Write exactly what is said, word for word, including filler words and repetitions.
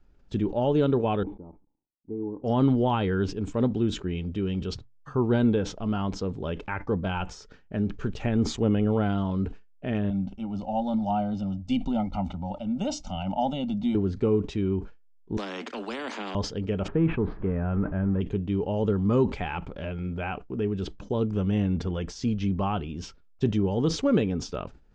to do all the underwater stuff. They were on wires in front of blue screen doing just horrendous amounts of like acrobats and pretend swimming around, and it was all on wires and it was deeply uncomfortable. And this time, all they had to do was go to like a warehouse and get a facial scan, and they could do all their mocap, and that they would just plug them into like C G bodies to do all the swimming and stuff.